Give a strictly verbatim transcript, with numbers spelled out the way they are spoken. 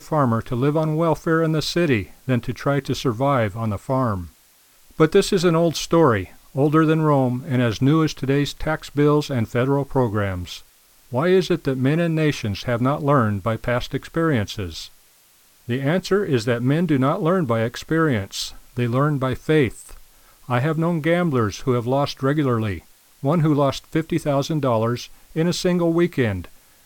farmer to live on welfare in the city than to try to survive on the farm. But this is an old story, older than Rome and as new as today's tax bills and federal programs. Why is it that men and nations have not learned by past experiences? The answer is that men do not learn by experience. They learn by faith. I have known gamblers who have lost regularly, one who lost fifty thousand dollars in a single weekend,